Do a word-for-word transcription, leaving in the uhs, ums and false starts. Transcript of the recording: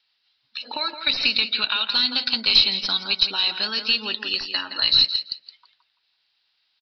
The court proceeded to outline the conditions on which liability would be established.